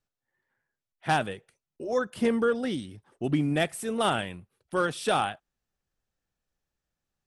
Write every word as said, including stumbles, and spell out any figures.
Havoc or Kimber Lee will be next in line for a shot